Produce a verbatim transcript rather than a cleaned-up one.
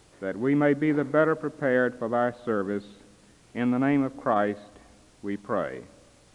that we may be the better prepared for thy service. In the name of Christ we pray.